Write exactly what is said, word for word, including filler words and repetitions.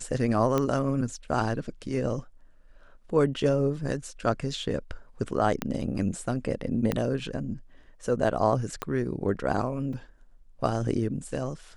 sitting all alone astride of a keel, for Jove had struck his ship with lightning and sunk it in mid-ocean, so that all his crew were drowned, while he himself